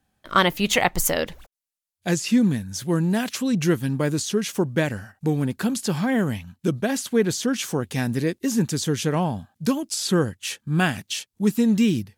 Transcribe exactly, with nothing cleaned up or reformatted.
on a future episode. As humans, we're naturally driven by the search for better. But when it comes to hiring, the best way to search for a candidate isn't to search at all. Don't search, match with Indeed.